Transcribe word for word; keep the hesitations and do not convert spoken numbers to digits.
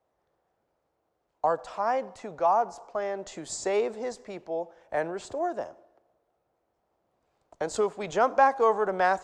are tied to God's plan to save His people and restore them. And so if we jump back over to Matthew